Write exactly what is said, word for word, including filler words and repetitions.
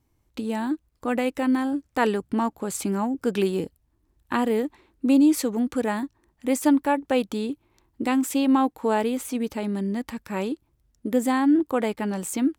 गुवाहाटीआ क'डाइकानाल तालुक मावख' सिङाव गोग्लैयो, आरो बेनि सुबुंफोरा रेशन कार्ड बायदि गांसे मावख'आरि सिबिथाइ मोननो थाखाय गोजान क'डाईकानालसिम